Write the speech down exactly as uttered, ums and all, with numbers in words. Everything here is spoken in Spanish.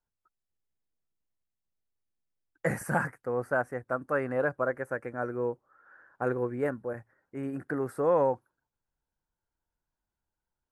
Exacto, o sea, si es tanto dinero es para que saquen algo, algo bien, pues. E incluso